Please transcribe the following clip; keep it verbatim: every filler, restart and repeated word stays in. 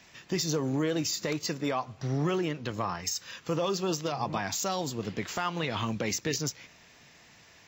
This is a really state-of-the-art, brilliant device for those of us that are by ourselves with a big family, a home-based business.